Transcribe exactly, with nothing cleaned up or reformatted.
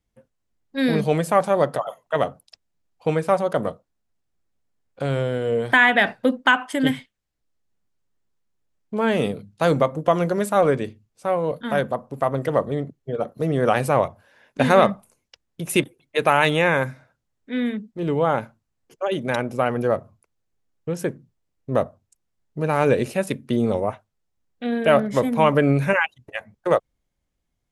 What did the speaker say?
อืมมันคงไม่เศร้าเท่ากับเก่าก็แบบคงไม่เศร้าเท่ากับแบบเออตายแบบปุ๊บปั๊บใช่ไหมที่ไม่ตายแบบปั๊บปุ๊บปั๊บมันก็ไม่เศร้าเลยดิเศร้าอ่าตายแบบปั๊บปุ๊บปั๊บมันก็แบบไม่มีเวลาไม่มีเวลาให้เศร้าอ่ะแต่อืมอืมถ้าแบบอีกสิบปีจะตายอย่างเงี้ยอืมไม่รู้ว่าถ้าอีกนานจะตายมันจะแบบรู้สึกแบบเวลาเหลืออีกแค่สิบปีเองเหรอวะเออแต่แบบใช่ไหมพอมันเป็นห้าทีเนี้ยก็แบบ